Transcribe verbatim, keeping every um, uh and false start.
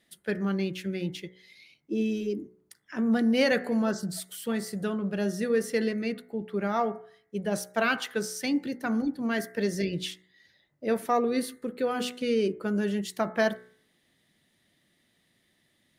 permanentemente. E a maneira como as discussões se dão no Brasil, esse elemento cultural e das práticas sempre está muito mais presente. Eu falo isso porque eu acho que quando a gente está perto